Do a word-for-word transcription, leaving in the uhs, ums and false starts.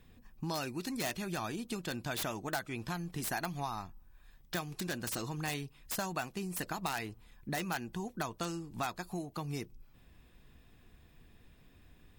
Mời quý thính giả theo dõi chương trình thời sự của Đài Truyền thanh thị xã Đông Hòa. Trong chương trình thời sự hôm nay, sau bản tin sẽ có bài đẩy mạnh thu hút đầu tư vào các khu công nghiệp.